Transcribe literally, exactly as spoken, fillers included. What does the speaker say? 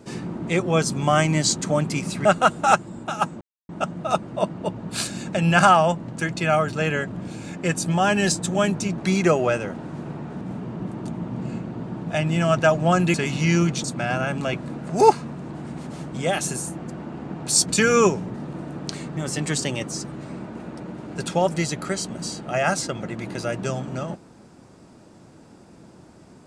It was minus twenty-three. And now, thirteen hours later, it's minus twenty Beto weather. And you know what, that one day, it's a huge, man, I'm like, whoo, yes, it's two. You know, it's interesting, it's the twelve days of Christmas. I asked somebody because I don't know.